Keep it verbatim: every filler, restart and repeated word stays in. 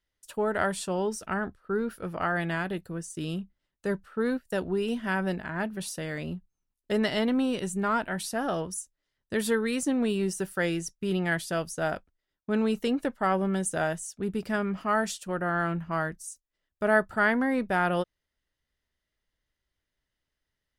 toward our souls aren't proof of our inadequacy. They're proof that we have an adversary, and the enemy is not ourselves. There's a reason we use the phrase beating ourselves up. When we think the problem is us, we become harsh toward our own hearts. But our primary battle